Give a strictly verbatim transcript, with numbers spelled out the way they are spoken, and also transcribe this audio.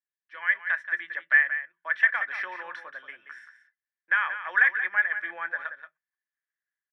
Join Custody Japan or check out the show notes for the links. Now, I would like to remind everyone that